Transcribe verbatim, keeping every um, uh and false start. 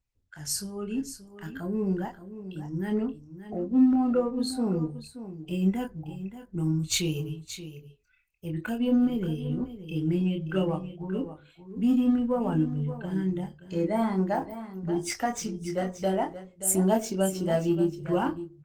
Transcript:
kasooli, akawunga, eŋŋano, obummonde obuzungu, endaggu n'omuceere. Ebika by'emmere eyo emenyeddwa waggulu birimibwa wano mu Uganda era nga buli kika kiddira ddala singa kiba kirabiriddwa